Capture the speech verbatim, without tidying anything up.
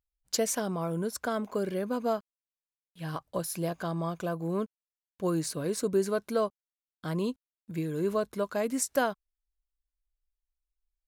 मातशें सांबाळूनच काम कर रे बाबा. ह्या असल्या कामाक लागून पयसोय सुबेज वतलो आनी वेळूय वतलो काय दिसता.